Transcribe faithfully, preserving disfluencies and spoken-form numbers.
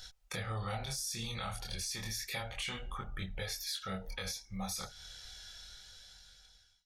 The horrendous scene after the city's capture could be best described as massacre.